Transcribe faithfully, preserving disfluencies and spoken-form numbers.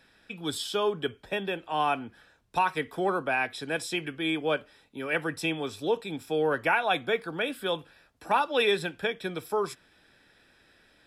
He was so dependent on pocket quarterbacks, and that seemed to be what, you know, every team was looking for. A guy like Baker Mayfield probably isn't picked in the first